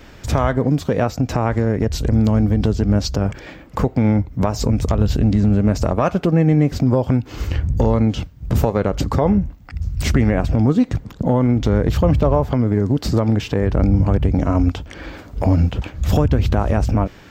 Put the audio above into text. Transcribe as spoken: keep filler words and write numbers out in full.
Tage, unsere ersten Tage jetzt im neuen Wintersemester, gucken, was uns alles in diesem Semester erwartet und in den nächsten Wochen. Und bevor wir dazu kommen, spielen wir erstmal Musik. Und äh, ich freue mich darauf, haben wir wieder gut zusammengestellt am heutigen Abend. Und freut euch da erstmal.